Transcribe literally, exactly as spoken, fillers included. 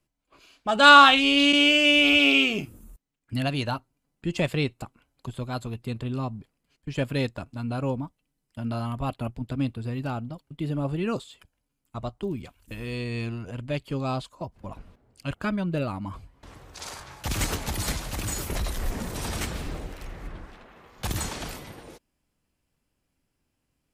Ma dai! Nella vita, più c'hai fretta, in questo caso che ti entri in lobby, più c'hai fretta ad andare a Roma, ad andare da una parte, un appuntamento, sei in ritardo, tutti i semafori rossi, la pattuglia, e il, il vecchio che scoppola, il camion dell'ama.